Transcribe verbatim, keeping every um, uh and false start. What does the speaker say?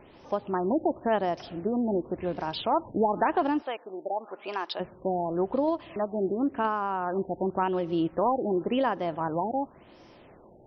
fost mai multe cereri din municipiul Brașov, iar dacă vrem să echilibrăm puțin acest lucru, ne gândim ca, începând cu anul viitor, în grila de evaluare